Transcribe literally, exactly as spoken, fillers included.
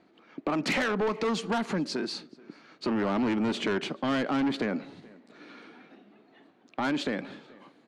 But I'm terrible at those references. Some of you go, I'm leaving this church. All right, I understand. I understand.